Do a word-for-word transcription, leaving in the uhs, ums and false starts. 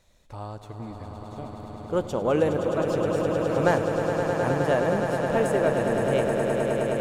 다 적용이 되는 거죠? 그렇죠. 원래는 똑같이 그렇습니다. 다만 남자는 십팔 세가 되는 해